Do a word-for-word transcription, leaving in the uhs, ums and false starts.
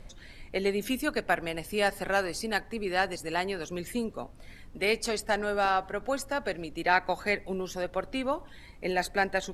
El edificio que permanecía cerrado y sin actividad desde el año dos mil cinco. De hecho, esta nueva propuesta permitirá acoger un uso deportivo en las plantas